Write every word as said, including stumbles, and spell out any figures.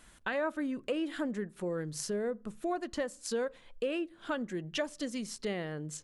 I offer you eight hundred for him, sir. Before the test, sir. Eight hundred, just as he stands.